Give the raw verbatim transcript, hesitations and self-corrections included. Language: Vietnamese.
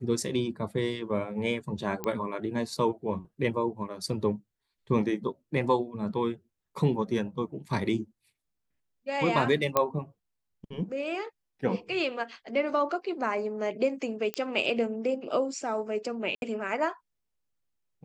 thì tôi sẽ đi cà phê và nghe phòng trà vậy, hoặc là đi ngay show của Đen Vâu hoặc là Sơn Tùng. Thường thì tụ- Đen Vâu là tôi không có tiền tôi cũng phải đi. Ghê Không biết bà vậy? biết Đen Vâu không? Ừ? Biết. Kiểu Cái gì mà Đen Vâu có cái bài gì mà đem tiền về cho mẹ, đừng đem ưu sầu về cho mẹ thì phải đó.